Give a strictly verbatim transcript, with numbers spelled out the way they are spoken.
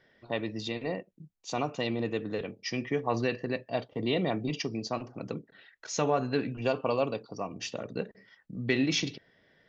kaybedeceğini sana temin edebilirim. Çünkü hazzı ertele- erteleyemeyen birçok insan tanıdım. Kısa vadede güzel paralar da kazanmışlardı. Belli şirketler